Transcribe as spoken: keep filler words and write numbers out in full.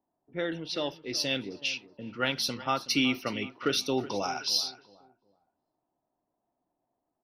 prepared himself a sandwich, and drank some hot tea from a crystal glass.